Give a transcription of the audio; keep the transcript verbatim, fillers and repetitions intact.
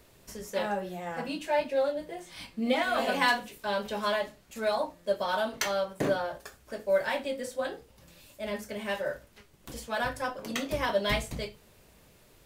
Is there. Oh yeah. Have you tried drilling with this? No. I'm gonna have um, Johanna drill the bottom of the clipboard. I did this one, and I'm just gonna have her just right on top. You need to have a nice thick